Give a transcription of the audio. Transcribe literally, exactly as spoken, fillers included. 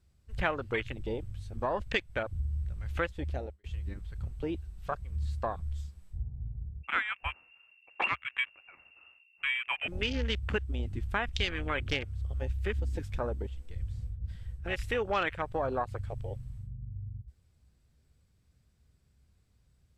calibration games Valve picked up, my first few calibration games, are complete fucking stomps. Immediately put me into five K M M R games on my fifth or sixth calibration games. And I still won a couple, I lost a couple.